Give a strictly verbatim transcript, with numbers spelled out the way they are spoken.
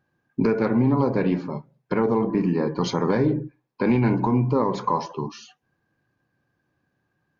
Determina la tarifa, preu del bitllet o servei, tenint en compte els costos.